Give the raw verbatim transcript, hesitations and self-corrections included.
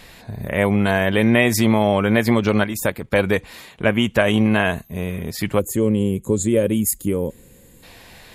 È un, l'ennesimo, l'ennesimo giornalista che perde la vita in eh, situazioni così a rischio.